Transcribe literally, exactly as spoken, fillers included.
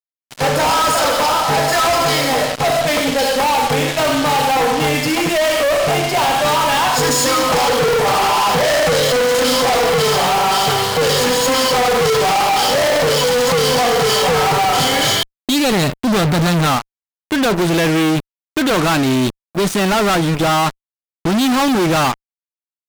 ပြီးခဲ့တဲ့ဥပဒေပတ်လန်းကတွတ်တော်ကိုယ်စားလှယ်တွေတွတ်တော်ကနေဝေစင်လာကယူတာဝန်ကြီးဟောင်းတွေက